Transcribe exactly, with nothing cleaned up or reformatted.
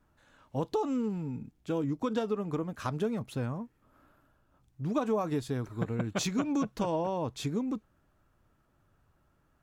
어떤 저 유권자들은 그러면 감정이 없어요. 누가 좋아하겠어요, 그거를. 지금부터 지금부터